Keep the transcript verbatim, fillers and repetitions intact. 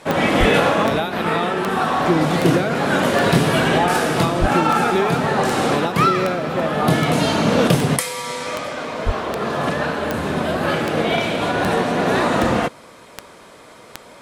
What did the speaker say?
là anh Hào chủ gì đó và anh Hào chủ gì đó để lắp đi